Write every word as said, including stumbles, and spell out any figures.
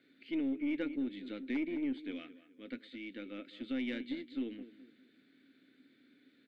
昨日飯田浩司ザ・デイリーニュースでは、私飯田が取材や事実をも